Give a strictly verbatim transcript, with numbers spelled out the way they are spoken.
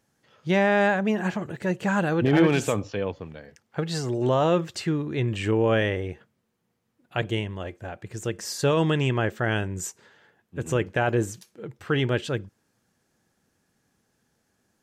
Yeah, I mean, I don't. God, I would maybe I would when just, it's on sale someday. I would just love to enjoy a game like that because, like, so many of my friends, it's mm-hmm. like that is pretty much like